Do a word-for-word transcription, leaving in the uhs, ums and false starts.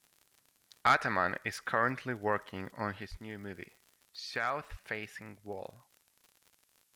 Ataman is currently working on his new movie, "South Facing Wall".